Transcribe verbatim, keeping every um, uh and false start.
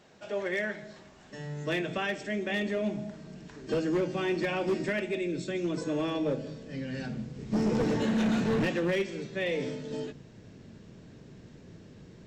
Over here, playing the five-string banjo, does a real fine job. We try to get him to sing once in a while, but ain't gonna happen. Had to raise his pay.